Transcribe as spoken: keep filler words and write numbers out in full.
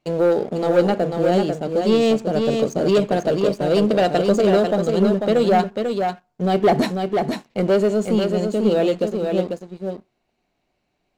tengo una buena cantidad y saco diez para tal cosa, diez para tal cosa, veinte para tal cosa y luego cuando menos espero ya, pero ya no hay plata, no hay plata. Entonces eso sí, entonces eso sí vale el plazo fijo